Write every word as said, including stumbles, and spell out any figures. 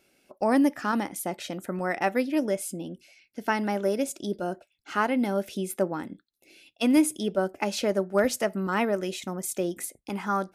or in the comment section from wherever you're listening to find my latest ebook, How to Know If He's the One. In this ebook, I share the worst of my relational mistakes and how